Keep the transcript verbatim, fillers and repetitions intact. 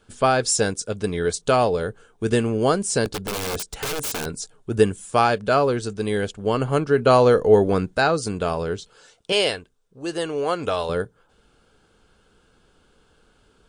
five cents of the nearest dollar, within one cent of the nearest ten cents, within five dollars of the nearest one hundred dollars or one thousand dollars, and within one dollar.